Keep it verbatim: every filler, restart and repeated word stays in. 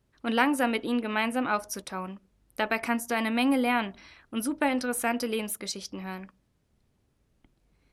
und langsam mit ihnen gemeinsam aufzutauen. Dabei kannst du eine Menge lernen und super interessante Lebensgeschichten hören.